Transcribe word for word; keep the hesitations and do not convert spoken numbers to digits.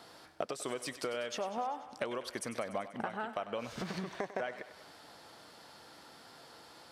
A to sú veci, ktoré... Čoho? Európskej centrálnej banky, banky, pardon. Tak